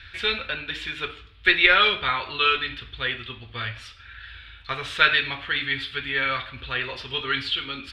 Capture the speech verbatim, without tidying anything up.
And this is a video about learning to play the double bass. As I said in my previous video, I can play lots of other instruments.